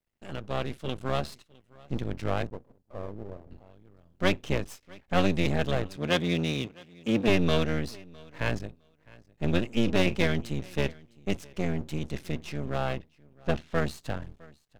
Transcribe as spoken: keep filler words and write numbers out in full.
and a body full of rust into a dry all your own. Brake kits, L E D headlights, whatever you need, eBay Motors has it. And with eBay Guaranteed Fit, it's guaranteed to fit your ride the first time.